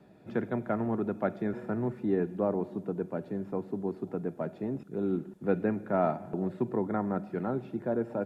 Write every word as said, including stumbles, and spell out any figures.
Încercăm ca numărul de pacienți să nu fie doar o sută de pacienți sau sub o sută de pacienți. Îl vedem ca un subprogram național și care să